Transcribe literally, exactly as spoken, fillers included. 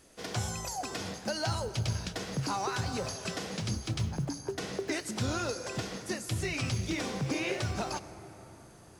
Hello, how are you? It's good to see you here.